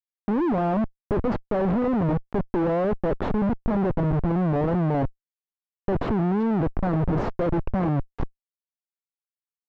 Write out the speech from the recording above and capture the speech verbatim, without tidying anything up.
Meanwhile, it was pleasure enough to feel that she depended on him more and more, that she knew the come to steady promise.